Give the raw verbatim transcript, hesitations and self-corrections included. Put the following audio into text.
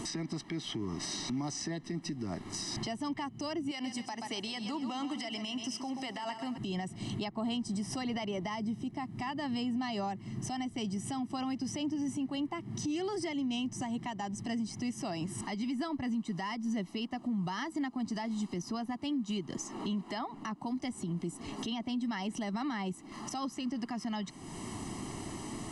novecentas pessoas, umas sete entidades. Já são quatorze anos de parceria do Banco de Alimentos com o Pedala Campinas e a corrente de solidariedade fica cada vez maior. Só nessa edição foram oitocentos e cinquenta quilos de alimentos arrecadados para as instituições. A divisão para as entidades é feita com base na quantidade de pessoas atendidas. Então, a conta é simples. Quem atende mais, leva mais. Só o Centro Educacional de